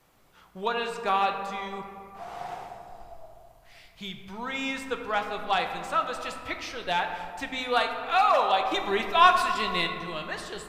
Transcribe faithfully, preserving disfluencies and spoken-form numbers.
What does God do? He breathes the breath of life. And some of us just picture that to be like, oh, like he breathed oxygen into him. It's just